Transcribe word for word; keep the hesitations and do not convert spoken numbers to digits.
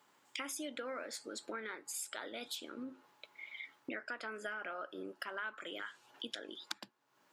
Cassiodorus was born at Scalecium, near Catanzaro in Calabria, Italy.